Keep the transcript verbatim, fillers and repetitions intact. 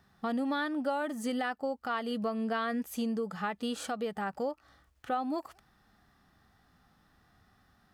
हनुमानगढ जिल्लाको कालीबङ्गान सिन्धु घाटी सभ्यताको प्रमुख